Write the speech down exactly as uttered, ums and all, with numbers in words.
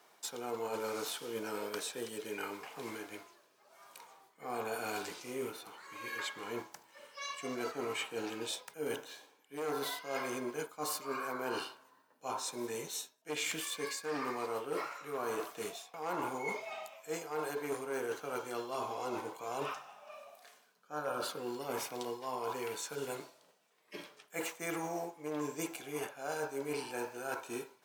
Selamu ala Resulina ve seyyidina Muhammedin ve ala alihi ve sahbihi ecmain. Cümleten hoş geldiniz. Evet, Riyad-ı Salihinde Kasr-ül Emel bahsindeyiz. beş yüz seksen numaralı rivayetteyiz. Anhu, ey an Ebi Hureyre radıyallahu anhu kal, kâle Resulullah sallallahu aleyhi ve sellem, ektirû min zikri hâdimil lezzâti